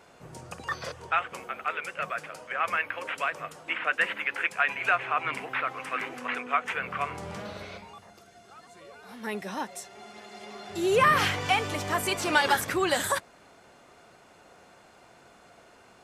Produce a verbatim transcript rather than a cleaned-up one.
Achtung an alle Mitarbeiter, wir haben einen Code Swiper. Die Verdächtige trägt einen lilafarbenen Rucksack und versucht aus dem Park zu entkommen. Oh mein Gott. Ja, endlich passiert hier mal was Cooles.